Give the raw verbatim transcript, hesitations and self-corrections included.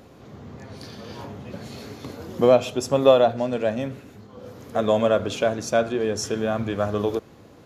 ببخش. بسم الله الرحمن الرحیم. اللهم رب اشرح لی صدری و یسر لی امری واحلل عقدة